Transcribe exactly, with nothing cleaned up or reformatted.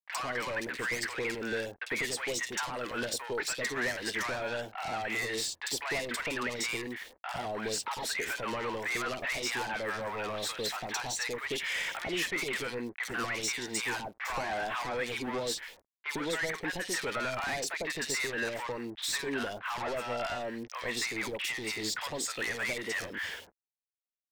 carried on the drinking and the, the biggest wasted talent in motorsports schedule out as a driver. Um, his display in twenty nineteen um, was absolutely phenomenal. The amount of pace he had over everyone else was fantastic. And he's really given the nine seasons he had prior. However, he was He was very competitive, and I, I expected to see him in F one sooner. However, um, obviously the opportunities constantly evaded him.